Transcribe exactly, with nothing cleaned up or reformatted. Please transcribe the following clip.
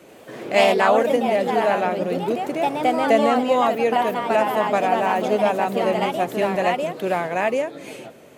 Eh, la orden de ayuda a la agroindustria. Tenemos abierto el plazo para la ayuda a la modernización de la estructura agraria.